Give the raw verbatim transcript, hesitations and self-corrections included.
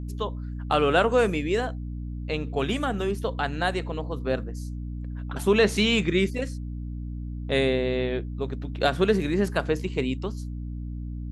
visto a lo largo de mi vida, en Colima no he visto a nadie con ojos verdes. Azules sí, grises, eh, lo que tú, azules y grises, cafés ligeritos.